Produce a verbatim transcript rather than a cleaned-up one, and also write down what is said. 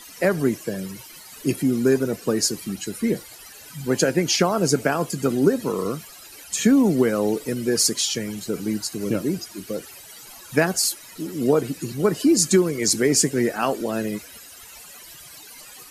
everything if you live in a place of future fear, which I think Sean is about to deliver to Will in this exchange that leads to what yeah. it leads to. But that's what he, what he's doing is basically outlining